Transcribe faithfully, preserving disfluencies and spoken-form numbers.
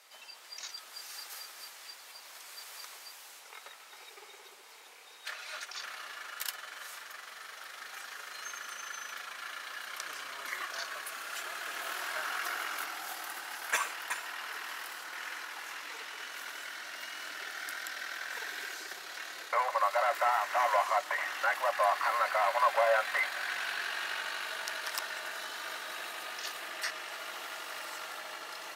Karataan talvakatti, näkyvatoa kannakaa hunakuajanti.